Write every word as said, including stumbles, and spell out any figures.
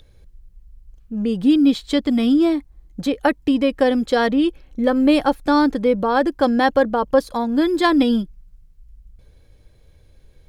मिगी निश्चत नेईं ऐ जे हट्टी दे कर्मचारी लम्मे हफ्तांत दे बाद कम्मै पर बापस औङन जां नेईं।